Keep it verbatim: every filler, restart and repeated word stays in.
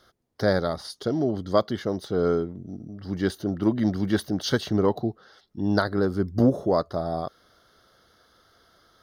teraz? Czemu w dwa tysiące dwudziestym drugim dwudziestym trzecim roku nagle wybuchła ta